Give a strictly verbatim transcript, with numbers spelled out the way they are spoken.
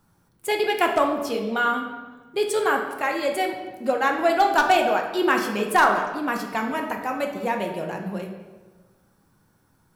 这你要甲同情吗？你阵啊，家己的这玉兰花拢甲买落来，伊嘛是袂走啦，伊嘛是共款，逐工要伫遐卖玉兰花。